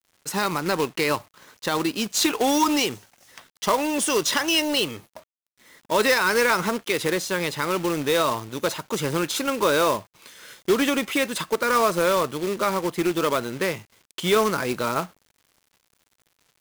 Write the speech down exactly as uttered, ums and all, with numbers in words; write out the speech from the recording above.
사연 만나볼게요. 자, 우리 이칠오오 님, 정수 창희님. 어제 아내랑 함께 재래시장에 장을 보는데요. 누가 자꾸 제 손을 치는 거예요. 요리조리 피해도 자꾸 따라와서요. 누군가 하고 뒤를 돌아봤는데 귀여운 아이가